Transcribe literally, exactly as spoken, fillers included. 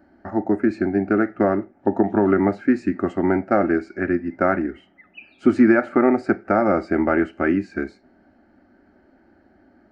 bajo coeficiente intelectual o con problemas físicos o mentales hereditarios. Sus ideas fueron aceptadas en varios países.